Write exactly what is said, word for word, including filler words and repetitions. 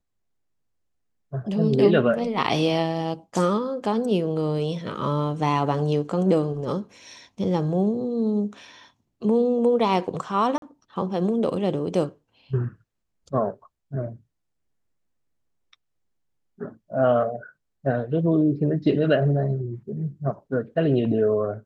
em Đúng nghĩ là đúng, vậy. với lại ờ, có có nhiều người họ vào bằng nhiều con đường nữa, nên là muốn muốn muốn ra cũng khó lắm, không phải muốn đuổi là đuổi được. Ừ. Ồ. Ừ. Ờ, à, rất vui khi nói chuyện với bạn hôm nay, mình cũng học được rất là nhiều điều